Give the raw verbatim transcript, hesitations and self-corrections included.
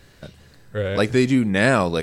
right. like they do now. Like